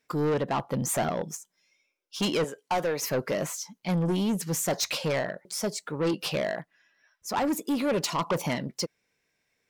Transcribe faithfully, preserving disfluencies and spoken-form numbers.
good about themselves. He is others-focused and leads with such care, such great care. So I was eager to talk with him, to